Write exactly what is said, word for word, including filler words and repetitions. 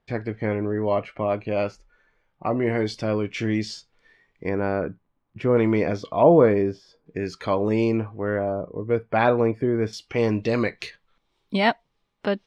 Detective Conan Rewatch Podcast. I'm your host, Tyler Treese, and uh, joining me, as always, is Colleen. We're uh, we're both battling through this pandemic. Yep, but